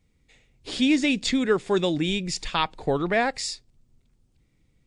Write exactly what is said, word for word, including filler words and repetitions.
He's a tutor for the league's top quarterbacks.